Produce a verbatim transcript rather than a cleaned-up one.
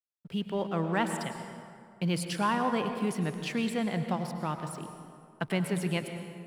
People arrest him. In his trial, they accuse him of treason and false prophecy, offenses against